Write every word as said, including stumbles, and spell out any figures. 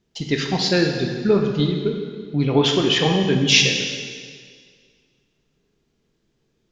Cité française de Plovdiv où il reçoit le surnom de Michel.